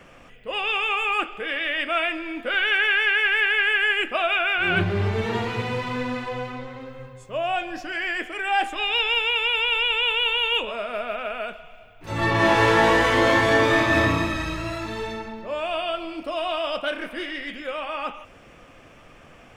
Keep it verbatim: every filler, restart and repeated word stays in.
Perfidia